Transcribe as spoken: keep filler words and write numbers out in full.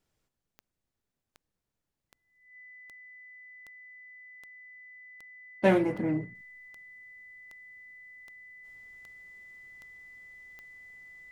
Terminé, terminé.